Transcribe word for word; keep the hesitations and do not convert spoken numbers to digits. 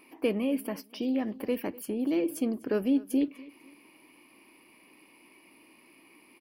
Fakte ne estas ĉiam tre facile sin provizi